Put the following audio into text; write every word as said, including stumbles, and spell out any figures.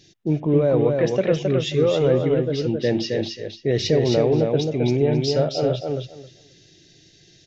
Incloeu aquesta resolució en el llibre de sentències i deixeu-ne una testimoniança en les